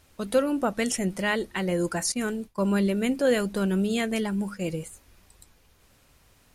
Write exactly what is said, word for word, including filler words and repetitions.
Otorga un papel central a la educación como elemento de autonomía de las mujeres.